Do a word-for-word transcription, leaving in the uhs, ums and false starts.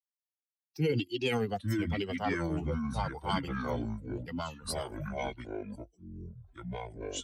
Työn idea olivat siinä panivat alkuun Haamu Haavikon ja Mauno Saaren.